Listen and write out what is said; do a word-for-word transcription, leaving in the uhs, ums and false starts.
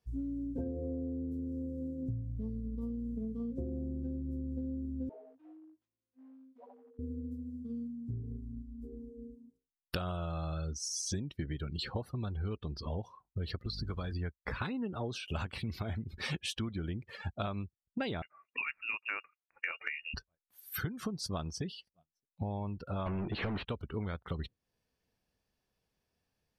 Da sind wir wieder und ich hoffe, man hört uns auch, weil ich habe lustigerweise hier keinen Ausschlag in meinem Studio-Link. Ähm, naja, fünfundzwanzig und ähm, ich höre mich doppelt. Irgendwer hat, glaube ich,